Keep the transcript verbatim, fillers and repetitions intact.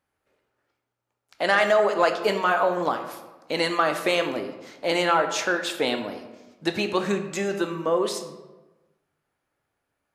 And I know it, like in my own life and in my family and in our church family, the people who do the most